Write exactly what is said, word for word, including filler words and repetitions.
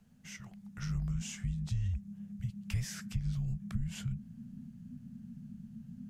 Je, je me suis dit, mais qu'est-ce qu'ils ont pu se